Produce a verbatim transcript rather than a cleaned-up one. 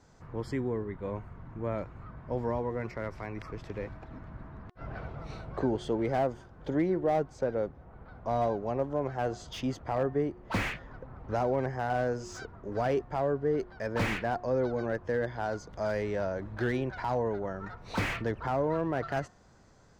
We'll see where we go, but overall we're gonna try to find these fish today. Cool, so we have three rods set up. Uh, one of them has cheese power bait, that one has white power bait, and then that other one right there has a uh, green power worm. The power worm I cast